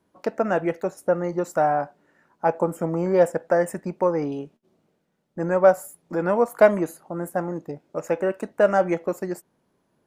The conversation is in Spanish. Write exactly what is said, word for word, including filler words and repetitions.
qué tan abiertos están ellos a, a consumir y aceptar ese tipo de, de nuevas, de nuevos cambios, honestamente. O sea, creo que tan abiertos ellos